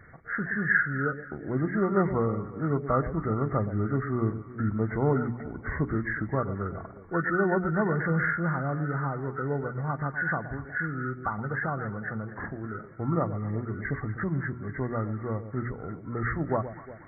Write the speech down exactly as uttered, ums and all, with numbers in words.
是巨蟬。我就记得那会儿那个白兔给人感觉就是里面总有一股特别奇怪的味道。我觉得我比那纹身师还要厉害，如果给我纹的话，他至少不至于把那个笑脸纹成了哭脸。我们两个人等于是很正经的坐在一个那种美术馆